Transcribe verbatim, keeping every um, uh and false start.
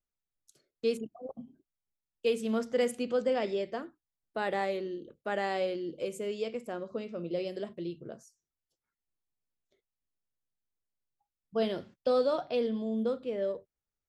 Que hicimos, que hicimos tres tipos de galleta para el, para el, ese día que estábamos con mi familia viendo las películas. Bueno, todo el mundo quedó